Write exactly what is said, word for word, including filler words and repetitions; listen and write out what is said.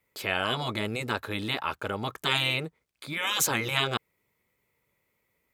खेळा मोग्यांनी दाखयल्ले आक्रमकतायेन किळस हाडली आंगार.